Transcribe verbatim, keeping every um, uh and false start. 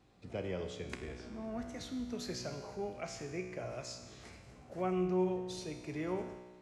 Tarea docentes. No, este asunto se zanjó hace décadas cuando se creó